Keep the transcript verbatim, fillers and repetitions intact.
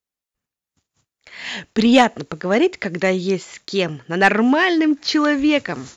Приятно поговорить, когда есть с кем, на нормальным человеком.